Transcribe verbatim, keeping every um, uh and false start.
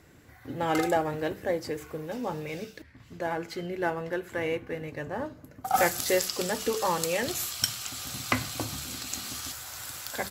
నాలుగు లవంగాలు ఫ్రై చేసుకుందాం వన్ మినిట్. దాల్చిన్ని లవంగాలు ఫ్రై అయిపోయినాయి కదా, కట్ చేసుకున్న టూ ఆనియన్స్,